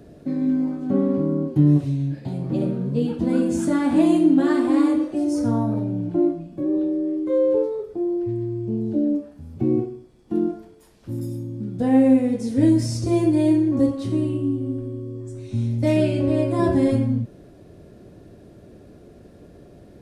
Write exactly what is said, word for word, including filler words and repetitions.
And any place I hang my hat is home. Birds roosting in the trees, they pick up and